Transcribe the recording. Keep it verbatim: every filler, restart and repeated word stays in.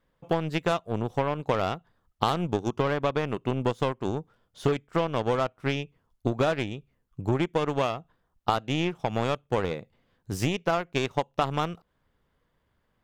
পঞ্জিকা অনুসৰণ কৰা আন বহুতৰে বাবে নতুন বছৰটো চৈত্ৰ নৱৰাত্ৰি, উগাৰি, গুড়ি পড়ৱা আদিৰ সময়ত পৰে, যি তাৰ কেইসপ্তাহমান